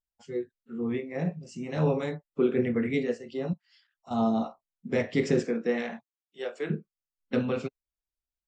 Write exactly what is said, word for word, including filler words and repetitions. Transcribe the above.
फिर रोइंग है, मशीन है, वो हमें पुल करनी पड़ेगी, जैसे कि हम अ, बैक की एक्सरसाइज करते हैं या फिर डंबल